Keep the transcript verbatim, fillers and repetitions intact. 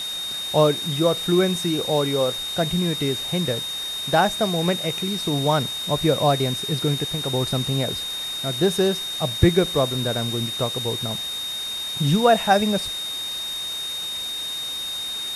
or your fluency or your continuity is hindered, that's the moment at least one of your audience is going to think about something else. Now this is a bigger problem that I'm going to talk about now. You are having a